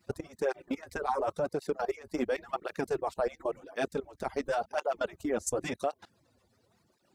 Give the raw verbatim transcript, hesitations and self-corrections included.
تنمية العلاقات الثنائية بين مملكة البحرين والولايات المتحدة الأمريكية الصديقة